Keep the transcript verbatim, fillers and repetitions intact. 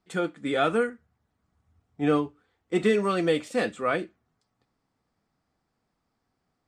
took the other, you know, it didn't really make sense, right?